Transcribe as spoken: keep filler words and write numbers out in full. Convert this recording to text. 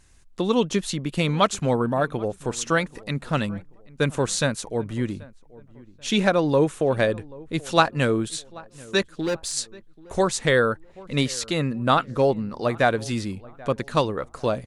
The little gypsy became much more remarkable for strength and cunning than for sense or beauty. She had a low forehead, a flat nose, thick lips, coarse hair, and a skin not golden like that of Zizi, but the color of clay.